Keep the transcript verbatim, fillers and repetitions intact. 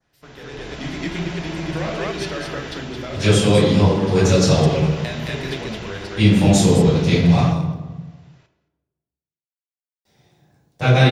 我就说以后不会再找我了，并封锁我的电话。大概